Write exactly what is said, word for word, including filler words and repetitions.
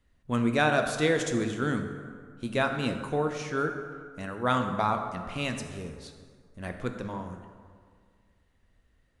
When we got upstairs to his room, he got me a coarse shirt and a roundabout and pants of his, and I put them on.